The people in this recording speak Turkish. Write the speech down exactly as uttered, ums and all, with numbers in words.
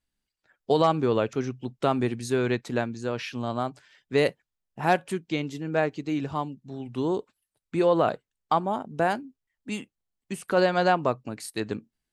olan bir olay. Çocukluktan beri bize öğretilen, bize aşılanan ve her Türk gencinin belki de ilham bulduğu bir olay. Ama ben bir üst kademeden bakmak istedim